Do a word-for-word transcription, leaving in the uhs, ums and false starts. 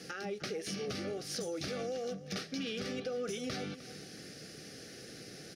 相手そよそよ緑の